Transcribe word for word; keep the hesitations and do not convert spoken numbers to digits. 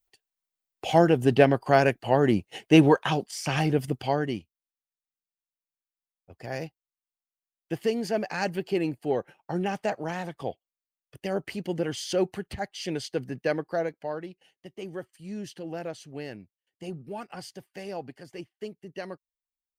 part of the Democratic Party. They were outside of the party. Okay? The things I'm advocating for are not that radical, but there are people that are so protectionist of the Democratic Party that they refuse to let us win. They want us to fail because they think the Democrats